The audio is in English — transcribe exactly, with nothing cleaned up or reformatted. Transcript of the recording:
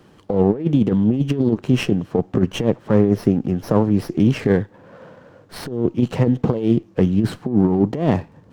already the major location for project financing in Southeast Asia, so it can play a useful role there.